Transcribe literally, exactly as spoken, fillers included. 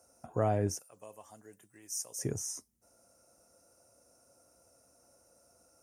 rise above one hundred degrees Celsius.